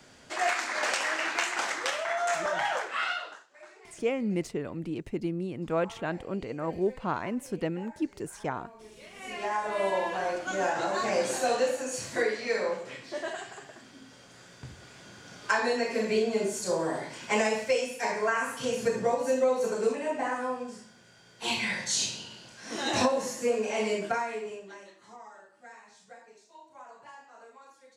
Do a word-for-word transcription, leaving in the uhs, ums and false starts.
Mittel, um die Epidemie in Deutschland und in Europa einzudämmen, gibt es ja. Okay, so this is for you. I'm in the convenience store and I face a glass case with rows and rows of aluminum bound energy, posting and inviting.